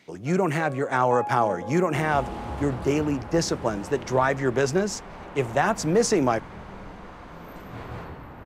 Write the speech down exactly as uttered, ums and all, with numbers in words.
You don't have your hour of power. You don't have your daily disciplines that drive your business. If that's missing, my